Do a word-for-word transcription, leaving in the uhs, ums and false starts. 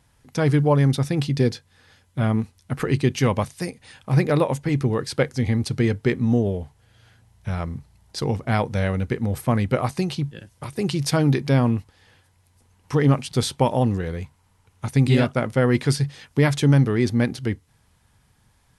David Walliams, I think he did um, a pretty good job. I think I think a lot of people were expecting him to be a bit more um, sort of out there and a bit more funny, but I think he yeah. I think he toned it down pretty much to spot on, really. I think he yeah. had that very, because we have to remember he is meant to be